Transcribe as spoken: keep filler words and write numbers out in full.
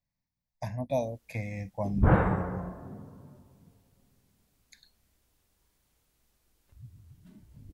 ¿Has notado que cuando